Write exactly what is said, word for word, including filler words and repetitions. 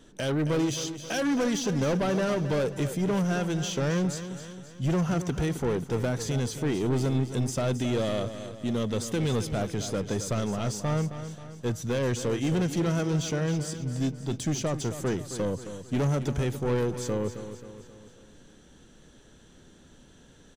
Everybody, sh- everybody should know by now, but if you don't have insurance, you don't have to pay for it. The vaccine is free. It was in, inside the, uh, you know, the stimulus package that they signed last time. It's there. So even if you don't have insurance, the, the two shots are free. So you don't have to pay for it. So